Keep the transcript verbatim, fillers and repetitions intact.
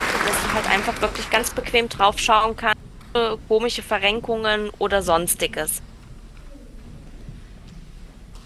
dass du halt einfach wirklich ganz bequem drauf schauen kannst, komische Verrenkungen oder sonstiges.